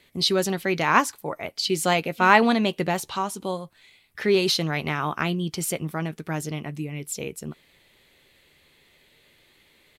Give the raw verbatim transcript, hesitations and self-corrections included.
And she wasn't afraid to ask for it. She's like, if I want to make the best possible creation right now, I need to sit in front of the president of the United States. And